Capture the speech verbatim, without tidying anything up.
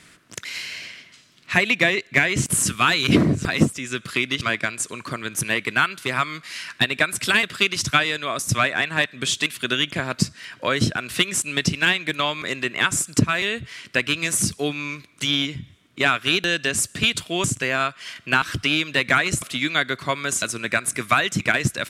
Heiliger Geist zwei, so heißt diese Predigt mal ganz unkonventionell genannt. Wir haben eine ganz kleine Predigtreihe, nur aus zwei Einheiten bestehend. Friederike hat euch an Pfingsten mit hineingenommen in den ersten Teil. Da ging es um die ja, Rede des Petrus, der nachdem der Geist auf die Jünger gekommen ist, also eine ganz gewaltige Geisterfüllung